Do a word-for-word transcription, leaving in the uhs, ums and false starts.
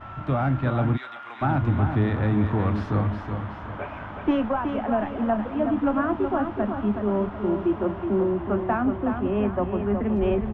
Anche al lavorio diplomatico che è in corso. Sì, guardi, allora il lavorio diplomatico è partito subito, soltanto che dopo due o tre mesi